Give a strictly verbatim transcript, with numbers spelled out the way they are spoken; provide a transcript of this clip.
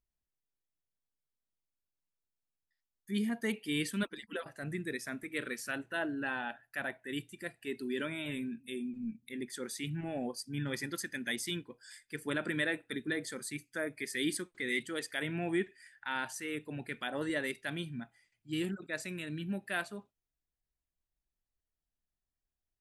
Fíjate que es una película bastante interesante que resalta las características que tuvieron en, en El Exorcismo mil novecientos setenta y cinco, que fue la primera película de exorcista que se hizo, que de hecho Scary Movie hace como que parodia de esta misma. Y ellos lo que hacen en el mismo caso.